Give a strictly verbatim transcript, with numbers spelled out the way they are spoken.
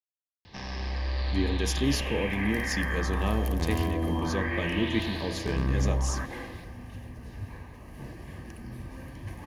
Während des Drehs koordiniert sie Personal und Technik und besorgt bei möglichen Ausfällen Ersatz.